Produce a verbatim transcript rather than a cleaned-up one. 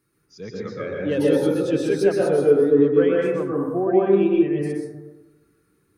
Six? Okay. Yeah, so it's just six episodes. They range from forty-eight minutes